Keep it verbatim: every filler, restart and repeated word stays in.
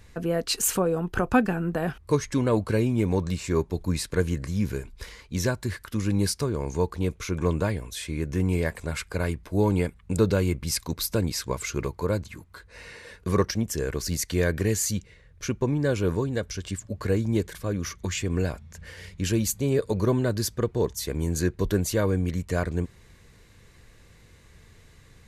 uprawiać swoją propagandę. Kościół na Ukrainie modli się o pokój sprawiedliwy i za tych, którzy nie stoją w oknie, przyglądając się jedynie jak nasz kraj płonie, dodaje biskup Stanisław Szyroko-Radiuk. W rocznicę rosyjskiej agresji przypomina, że wojna przeciw Ukrainie trwa już osiem lat i że istnieje ogromna dysproporcja między potencjałem militarnym